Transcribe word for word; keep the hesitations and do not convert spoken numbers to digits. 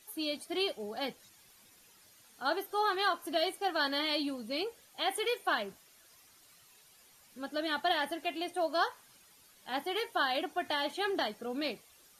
C H three O H. अब इसको हमें ऑक्सीडाइज करवाना है यूजिंग एसिडिफाइड, मतलब यहाँ पर एसिड कैटलिस्ट होगा एसिडिफाइड पोटेशियम डाइक्रोमेट।